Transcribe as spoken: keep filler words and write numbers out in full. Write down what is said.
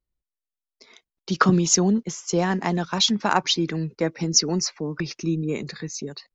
Die Kommission ist sehr an einer raschen Verabschiedung der Pensionsfondsrichtlinie interessiert.